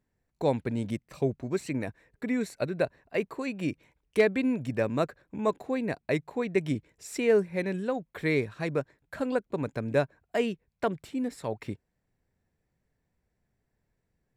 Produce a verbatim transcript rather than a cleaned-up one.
ꯀꯣꯝꯄꯅꯤꯒꯤ ꯊꯧꯄꯨꯕꯁꯤꯡꯅ Cruise ꯑꯗꯨꯗ ꯑꯩꯈꯣꯏꯒꯤ ꯀꯦꯕꯤꯟꯒꯤꯗꯃꯛ ꯃꯈꯣꯏꯅ ꯑꯩꯈꯣꯏꯗꯒꯤ ꯁꯦꯜ ꯍꯦꯟꯅ ꯂꯧꯈ꯭ꯔꯦ ꯍꯥꯏꯕ ꯈꯪꯂꯛꯄ ꯃꯇꯝꯗ ꯑꯩ ꯇꯝꯊꯤꯅ ꯁꯥꯎꯈꯤ ꯫